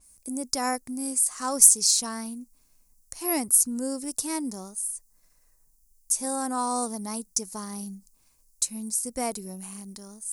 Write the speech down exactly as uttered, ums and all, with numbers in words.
In the darkness houses shine, parents move the candles, till on all the night divine turns the bedroom handles.